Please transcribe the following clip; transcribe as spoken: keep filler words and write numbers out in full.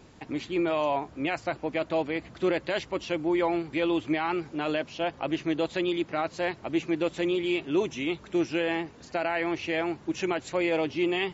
Myślimy o miastach powiatowych, które też potrzebują wielu zmian na lepsze, abyśmy docenili pracę, abyśmy docenili ludzi, którzy starają się utrzymać swoje rodziny.